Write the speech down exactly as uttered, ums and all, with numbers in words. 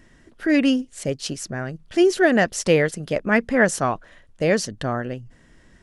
"Prudy," said she, smiling, "please run upstairs and get my parasol. There's a darling."